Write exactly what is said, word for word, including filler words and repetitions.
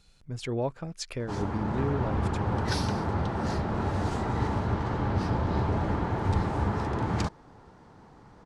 Mister Walcott's care will be new life to her.